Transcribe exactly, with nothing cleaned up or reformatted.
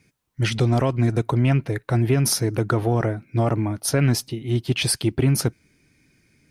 Международные документы, конвенции, договоры, нормы, ценности и этические принципы